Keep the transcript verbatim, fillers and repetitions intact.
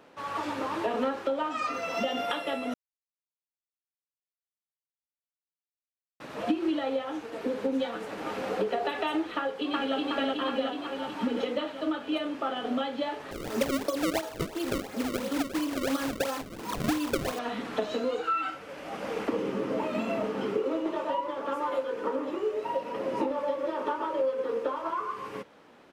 karena telah dan akan di wilayah hukumnya. Dikatakan hal ini dilakukan agar mencegah kematian para remaja dan pemuda hidup menghidupi mantra di daerah tersebut.